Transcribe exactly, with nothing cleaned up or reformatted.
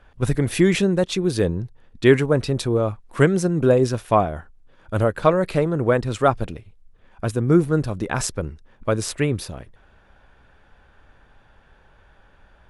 With the confusion that she was in, Deirdre went into a crimson blaze of fire, and her colour came and went as rapidly as the movement of the aspen by the stream side.